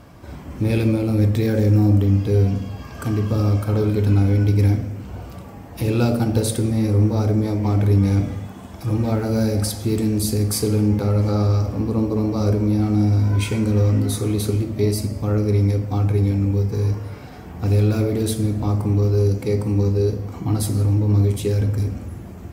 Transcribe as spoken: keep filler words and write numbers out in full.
மேலும் மேலும் வெற்றி அடையணும் அப்படின்ட்டு கண்டிப்பாக கடவுள்கிட்ட நான் வேண்டிக்கிறேன். எல்லா கண்டெஸ்ட்டுமே ரொம்ப அருமையாக பாடுறீங்க, ரொம்ப அழகாக எக்ஸ்பீரியன்ஸ் எக்ஸலண்ட், அழகாக ரொம்ப ரொம்ப ரொம்ப அருமையான விஷயங்களை வந்து சொல்லி சொல்லி பேசி பழகுறீங்க பாடுறீங்கன்னும் போது அது எல்லா வீடியோஸுமே பார்க்கும்போது கேட்கும்போது மனசுக்கு ரொம்ப மகிழ்ச்சியாக இருக்குது.